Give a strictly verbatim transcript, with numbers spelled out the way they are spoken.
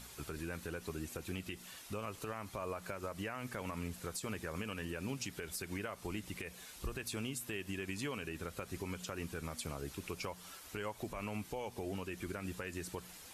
Il presidente eletto degli Stati Uniti Donald Trump alla Casa Bianca, un'amministrazione che almeno negli annunci perseguirà politiche protezioniste e di revisione dei trattati commerciali internazionali. Tutto ciò preoccupa non poco uno dei più grandi paesi esportatori